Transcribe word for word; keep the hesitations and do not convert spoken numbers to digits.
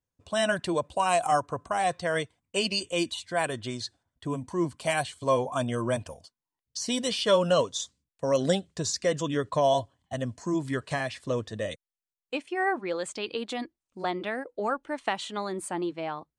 planner to apply our proprietary eighty-eight strategies to improve cash flow on your rentals. See the show notes for a link to schedule your call and improve your cash flow today. If you're a real estate agent, lender, or professional in Sunnyvale,